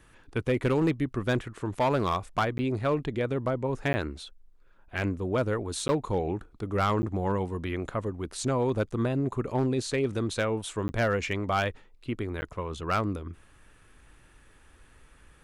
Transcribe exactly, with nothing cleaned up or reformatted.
that they could only be prevented from falling off by being held together by both hands. And the weather was so cold, the ground moreover being covered with snow, that the men could only save themselves from perishing by keeping their clothes around them.